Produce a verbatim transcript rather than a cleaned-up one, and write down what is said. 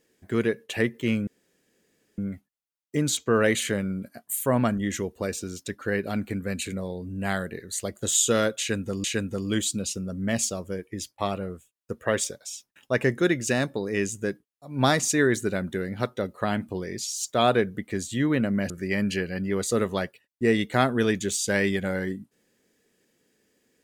good at taking inspiration from unusual places to create unconventional narratives. Like the search and the, and the looseness and the mess of it is part of the process. Like a good example is that my series that I'm doing, Hot Dog Crime Police, started because you were in a mess of the engine and you were sort of like, yeah, you can't really just say, you know,